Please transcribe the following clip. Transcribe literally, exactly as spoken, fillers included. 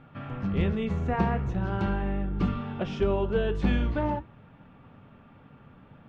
In these sad times, a shoulder to rest.